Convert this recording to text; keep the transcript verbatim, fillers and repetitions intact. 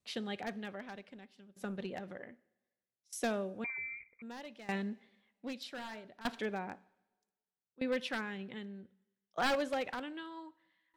like I've never had a connection with somebody ever. So when we met again, we tried after that. We were trying, and I was like, I don't know